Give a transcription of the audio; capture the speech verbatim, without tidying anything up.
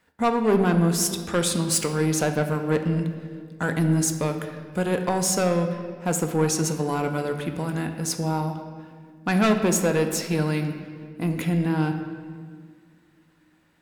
Probably my most personal stories I've ever written are in this book, but it also has the voices of a lot of other people in it as well. My hope is that it's healing and can uh,